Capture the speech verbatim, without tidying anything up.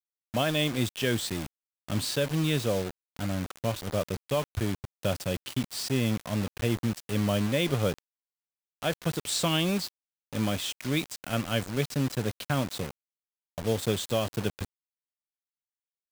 My name is Josie. I'm seven years old and I'm cross about the dog poop that I keep seeing on the pavement in my neighbourhood. I've put up signs in my street and I've written to the council. I've also started a